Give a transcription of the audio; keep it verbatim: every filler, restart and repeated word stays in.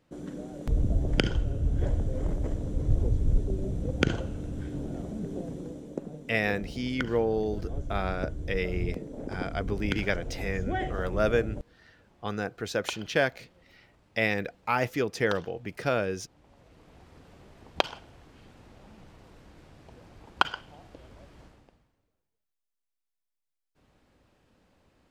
And he rolled uh, a, uh, I believe he got a ten or eleven on that perception check. And I feel terrible because